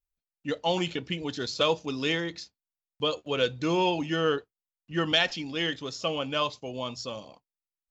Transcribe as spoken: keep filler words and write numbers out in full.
you're only competing with yourself with lyrics, but with a duel, you're you're matching lyrics with someone else for one song.